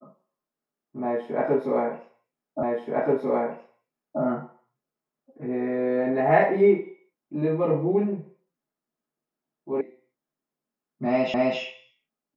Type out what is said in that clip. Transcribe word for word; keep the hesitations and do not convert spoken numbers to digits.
ماشي آخر سؤال. ماشي آخر سؤال. اه. إيه نهائي ليفربول و... ماشي ماشي.